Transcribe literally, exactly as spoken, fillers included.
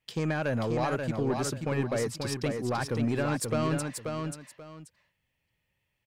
came out, and a lot of people were disappointed by its distinct lack of meat on its bones.